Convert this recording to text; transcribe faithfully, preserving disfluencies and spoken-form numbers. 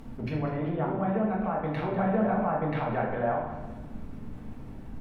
ถึงเพียงวันนี้หรือยังรู้ไหมเรื่องนั้นกลายเป็นข่าวใหญ่เรื่องนั้นกลายเป็นข่าวใหญ่ไปแล้ว